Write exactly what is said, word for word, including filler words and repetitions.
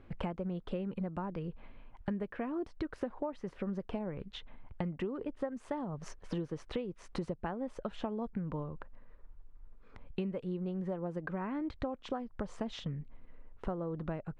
Academy came in a body, and the crowd took the horses from the carriage and drew it themselves through the streets to the palace of Charlottenburg. In the evening there was a grand torchlight procession, followed by a